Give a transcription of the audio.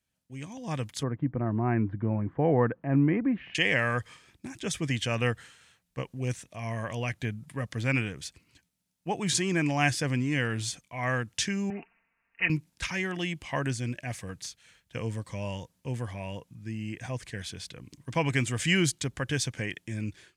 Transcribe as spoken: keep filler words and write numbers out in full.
We all ought to sort of keep in our minds going forward and maybe share, not just with each other, but with our elected representatives. What we've seen in the last seven years are two entirely partisan efforts to overhaul, overhaul the healthcare system. Republicans refused to participate in